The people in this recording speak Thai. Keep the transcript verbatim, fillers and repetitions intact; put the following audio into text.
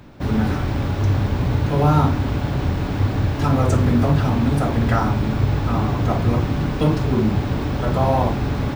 นะครับเพราะว่าทางเราจำเป็นต้องทำเนื่องจากเป็นการปรับลดต้นทุนแล้วก็